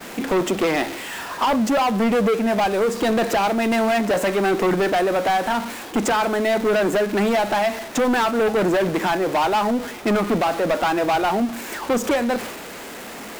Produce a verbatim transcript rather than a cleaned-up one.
हो चुके हैं। अब जो आप वीडियो देखने वाले हो उसके अंदर चार महीने हुए हैं, जैसा कि मैंने थोड़ी देर पहले बताया था कि चार महीने में पूरा रिजल्ट नहीं आता है। जो मैं आप लोगों को रिजल्ट दिखाने वाला हूं, इन्हों की बातें बताने वाला हूं, उसके अंदर